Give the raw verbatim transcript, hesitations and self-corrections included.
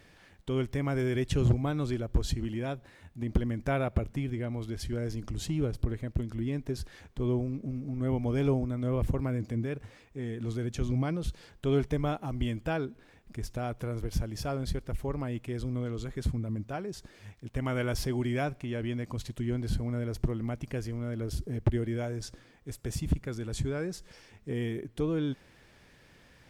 todo el tema de derechos humanos y la posibilidad de implementar a partir, digamos, de ciudades inclusivas, por ejemplo, incluyentes, todo un, un, un nuevo modelo, una nueva forma de entender eh, los derechos humanos, todo el tema ambiental que está transversalizado en cierta forma y que es uno de los ejes fundamentales, el tema de la seguridad que ya viene constituyéndose una de las problemáticas y una de las eh, prioridades específicas de las ciudades, eh, todo el